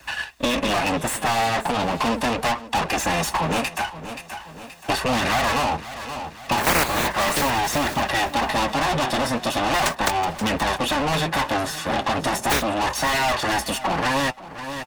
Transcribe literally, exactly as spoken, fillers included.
y la gente está como muy contenta porque se desconecta. Es muy raro, ¿no? Sí, porque, porque por ahí ya tienes en tu celular, pero mientras escuchas música, pues contestas tus WhatsApp, tus correos.